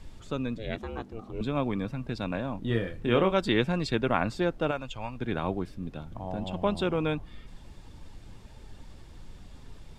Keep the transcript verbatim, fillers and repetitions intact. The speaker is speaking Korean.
썼는지 예산 같은 거 검증하고 있는 상태잖아요. 예. 여러 가지 예산이 제대로 안 쓰였다라는 정황들이 나오고 있습니다. 일단 어. 첫 번째로는